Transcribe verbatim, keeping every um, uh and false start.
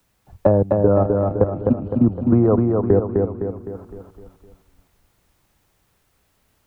and uh, he, he real, real, real, real, real, real.